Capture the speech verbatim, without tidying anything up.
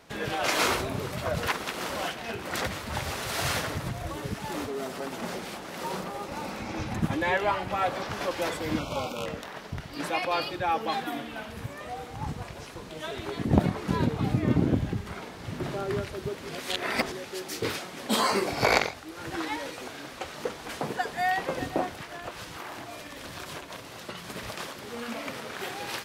And I rang part to put up your saying about this a party that back in.